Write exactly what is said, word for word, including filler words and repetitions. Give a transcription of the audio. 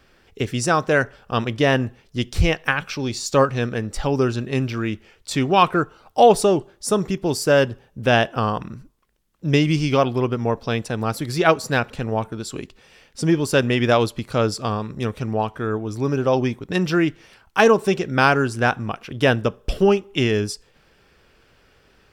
If he's out there, um, again, you can't actually start him until there's an injury to Walker. Also, some people said that um, maybe he got a little bit more playing time last week because he outsnapped Ken Walker this week. Some people said maybe that was because um, you know Ken Walker was limited all week with injury. I don't think it matters that much. Again, the point is